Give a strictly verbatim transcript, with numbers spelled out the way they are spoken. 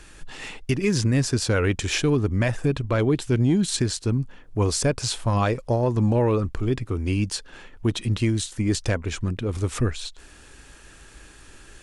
It is necessary to show the method by which the new system will satisfy all the moral and political needs which induced the establishment of the first.